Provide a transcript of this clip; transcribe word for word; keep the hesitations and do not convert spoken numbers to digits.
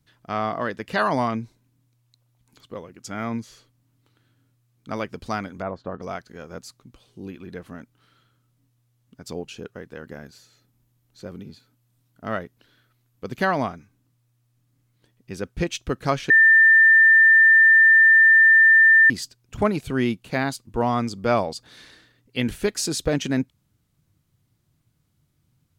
Uh, all right, the Carillon, spelled like it sounds. Not like the planet in Battlestar Galactica. That's completely different. That's old shit right there, guys. seventies. All right. But the Carillon is a pitched percussion twenty-three cast bronze bells in fixed suspension and